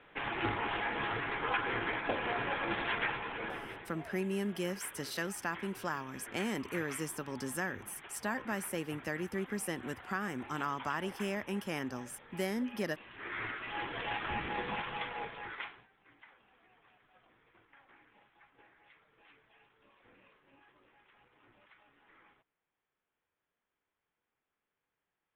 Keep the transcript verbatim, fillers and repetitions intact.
From premium gifts to show-stopping flowers and irresistible desserts, start by saving thirty-three percent with Prime on all body care and candles. Then get a